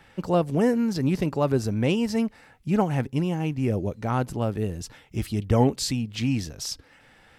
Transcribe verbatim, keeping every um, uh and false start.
think love wins and you think love is amazing, you don't have any idea what God's love is if you don't see Jesus.